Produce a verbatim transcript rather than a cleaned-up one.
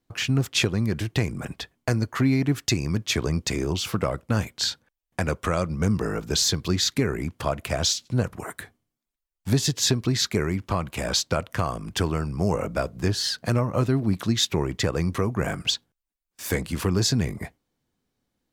production of Chilling Entertainment and the creative team at Chilling Tales for Dark Nights, and a proud member of the Simply Scary Podcasts Network. Visit simply scary podcast dot com to learn more about this and our other weekly storytelling programs. Thank you for listening.